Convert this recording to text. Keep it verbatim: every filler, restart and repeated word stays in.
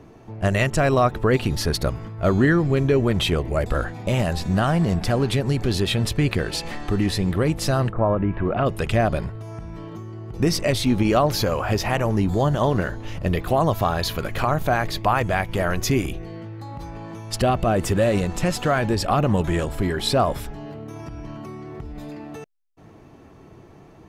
an anti-lock braking system, a rear window windshield wiper, and nine intelligently positioned speakers, producing great sound quality throughout the cabin. This S U V also has had only one owner, and it qualifies for the Carfax buyback guarantee. Stop by today and test drive this automobile for yourself.